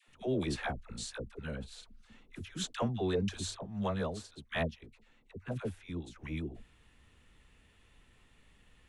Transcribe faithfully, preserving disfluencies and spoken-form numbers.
It always happens, said the nurse. If you stumble into someone else's magic, it never feels real.